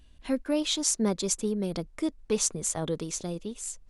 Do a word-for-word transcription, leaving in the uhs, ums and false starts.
Her Gracious Majesty made a good business out of these ladies.